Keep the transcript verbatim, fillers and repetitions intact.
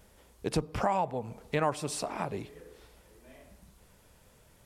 It's a problem in our society.